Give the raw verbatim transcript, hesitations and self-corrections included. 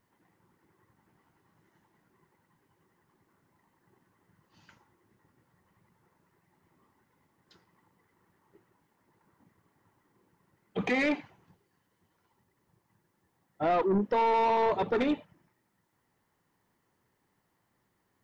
Okey. Uh, untuk apa ni?